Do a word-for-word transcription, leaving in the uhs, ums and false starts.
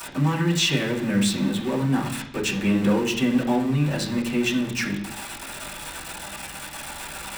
A moderate share of nursing is well enough, but should be indulged in only as an occasional treat.